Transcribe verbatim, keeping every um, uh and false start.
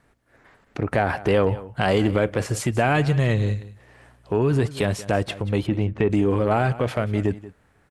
pro cartel. Aí ele vai pra essa cidade, né? Ozark, que é uma cidade tipo meio que do interior lá, com a família